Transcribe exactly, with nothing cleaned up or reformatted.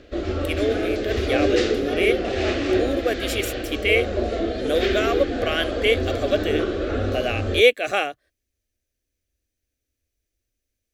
kilometre यावत् दूरे पूर्वदिशि स्थिते नौगाँवप्रान्ते अभवत्, तदा एकः